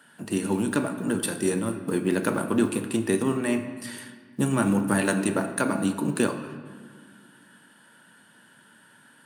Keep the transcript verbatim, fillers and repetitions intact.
thì hầu như các bạn cũng đều trả tiền thôi, bởi vì là các bạn có điều kiện kinh tế tốt hơn em. Nhưng mà một vài lần thì bạn các bạn ấy cũng, kiểu